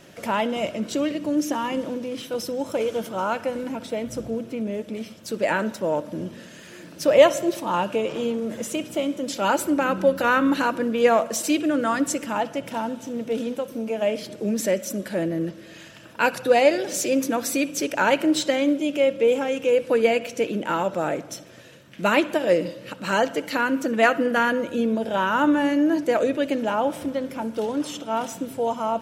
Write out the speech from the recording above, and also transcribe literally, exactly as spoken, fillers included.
keine Entschuldigung sein und ich versuche, Ihre Fragen, Herr Gschwend, so gut wie möglich zu beantworten. Zur ersten Frage. Im siebzehnten Straßenbauprogramm haben wir siebenundneunzig Haltekanten behindertengerecht umsetzen können. Aktuell sind noch siebzig eigenständige B H I G-Projekte in Arbeit. Weitere Haltekanten werden dann im Rahmen der übrigen laufenden Kantonsstraßenvorhaben